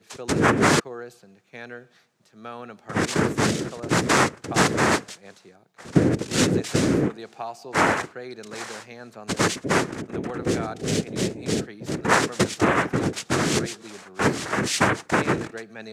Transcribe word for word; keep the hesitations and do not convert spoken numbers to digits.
Philip, Chorus, and Nicanor, Timon, and Parmenas, Nicholas, and Antioch. These they sent before the apostles, and prayed and laid their hands on them, and the word of God continued to increase, and the number of disciples greatly in Jerusalem, and a great many